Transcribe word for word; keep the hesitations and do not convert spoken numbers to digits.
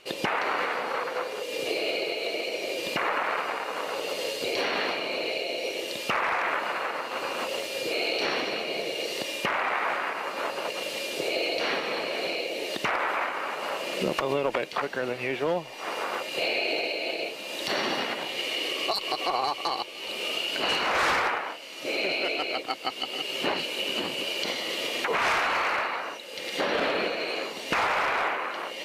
Up a little bit quicker than usual.